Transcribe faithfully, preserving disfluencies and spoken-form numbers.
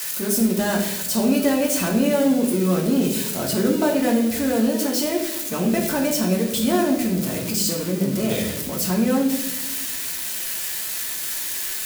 그렇습니다. 정의당의 장혜영 의원이 어, 절름발이라는 표현은 사실 명백하게 장애를 비하하는 표현이다 이렇게 지적을 했는데 네. 뭐 장혜영